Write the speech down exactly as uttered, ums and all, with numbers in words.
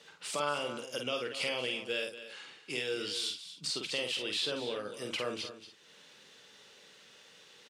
find another county that is substantially similar in terms of